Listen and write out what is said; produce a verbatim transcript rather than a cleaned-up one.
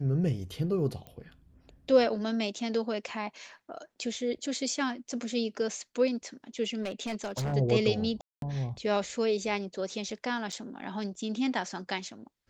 你们每天都有早会啊？对，我们每天都会开，呃，就是就是像这不是一个 sprint 嘛，就是每天早哦，晨的 我 daily 懂，meet 哦。就要说一下你昨天是干了什么，然后你今天打算干什么。